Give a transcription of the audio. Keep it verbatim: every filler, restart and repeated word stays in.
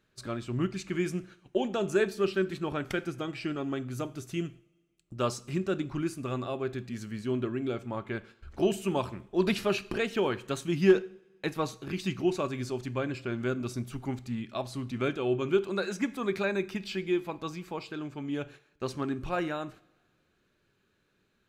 ist gar nicht so möglich gewesen. Und dann selbstverständlich noch ein fettes Dankeschön an mein gesamtes Team, das hinter den Kulissen daran arbeitet, diese Vision der Ringlife-Marke groß zu machen. Und ich verspreche euch, dass wir hier etwas richtig Großartiges auf die Beine stellen werden, das in Zukunft die absolut die Welt erobern wird. Und es gibt so eine kleine kitschige Fantasievorstellung von mir, dass man in ein paar Jahren